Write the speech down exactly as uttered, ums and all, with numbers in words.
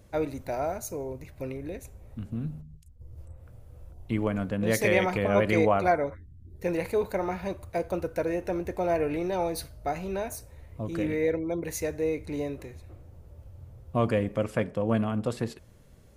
habilitadas o disponibles. Ujú. Y bueno, tendría Entonces sería que, más que como que, averiguar. claro, tendrías que buscar más, en- a contactar directamente con la aerolínea o en sus páginas Ok, y ver membresías de clientes. ok, perfecto. Bueno, entonces